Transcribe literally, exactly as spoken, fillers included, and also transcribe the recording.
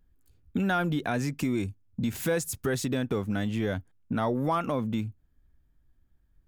Nnamdi Azikiwe, the first president of Nigeria, na one of the